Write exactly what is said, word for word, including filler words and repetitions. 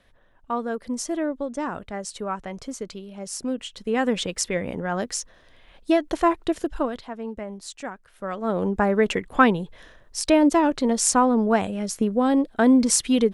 Although considerable doubt as to authenticity has smooched the other Shakespearean relics, yet the fact of the poet having been struck for a loan by Richard Quiney stands out in a solemn way as the one undisputed